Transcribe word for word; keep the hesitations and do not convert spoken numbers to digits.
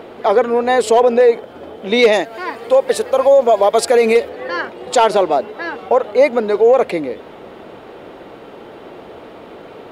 अगर उन्होंने सौ बंदे लिए हैं हाँ। तो पचहत्तर को वापस करेंगे हाँ। चार साल बाद हाँ। और एक बंदे को वो रखेंगे।